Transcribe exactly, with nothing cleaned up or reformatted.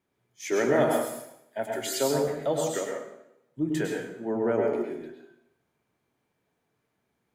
Sure enough, after selling Elstra, Luton were relegated.